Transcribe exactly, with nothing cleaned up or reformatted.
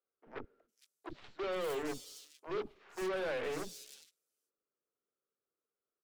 So let's play